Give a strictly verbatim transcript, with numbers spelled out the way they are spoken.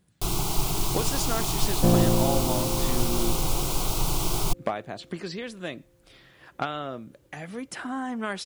Was this Narcissus plan all along to bypass her? Because here's the thing. Um, every time Narcissus